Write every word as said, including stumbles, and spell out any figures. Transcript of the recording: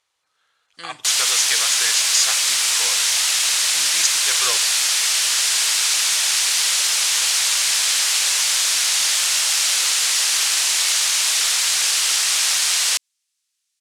mm. από τους κατασκευαστές σε αυτή τη χώρα, ήδη στην Ευρώπη.